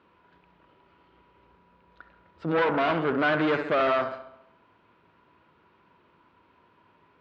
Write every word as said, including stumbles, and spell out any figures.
Some more moms or ninetieth uh,